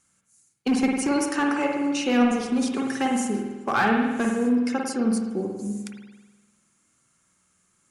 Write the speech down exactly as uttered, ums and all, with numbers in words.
Infektionskrankheiten scheren sich nicht um Grenzen, vor allem bei hohen Migrationsquoten.